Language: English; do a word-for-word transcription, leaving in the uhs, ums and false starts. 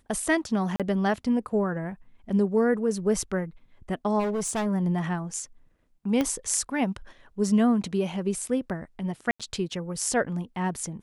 A sentinel had been left in the corridor, and the word was whispered that all was silent in the house. Miss Scrimp was known to be a heavy sleeper, and the French teacher was certainly absent